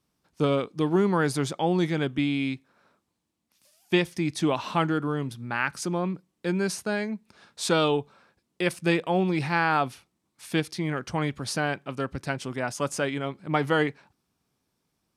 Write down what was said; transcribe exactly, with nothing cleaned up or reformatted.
The the rumor is there's only going to be fifty to one hundred rooms maximum in this thing. So if they only have fifteen or twenty percent of their potential guests, let's say, you know, it might vary.